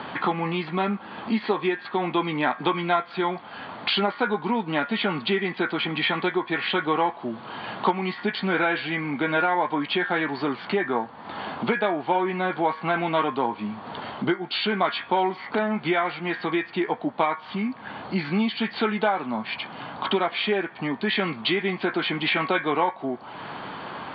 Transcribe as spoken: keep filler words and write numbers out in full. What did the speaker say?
komunizmem i sowiecką dominacją trzynastego grudnia tysiąc dziewięćset osiemdziesiątego pierwszego roku komunistyczny reżim generała Wojciecha Jaruzelskiego wydał wojnę własnemu narodowi, by utrzymać Polskę w jarzmie sowieckiej okupacji i zniszczyć Solidarność, która w sierpniu tysiąc dziewięćset osiemdziesiątego roku